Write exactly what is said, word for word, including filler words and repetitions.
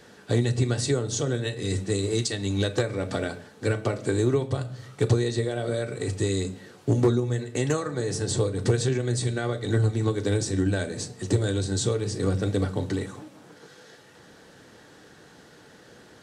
Hay una estimación solo en, este, hecha en Inglaterra para gran parte de Europa, que podía llegar a haber este, un volumen enorme de sensores. Por eso yo mencionaba que no es lo mismo que tener celulares. El tema de los sensores es bastante más complejo.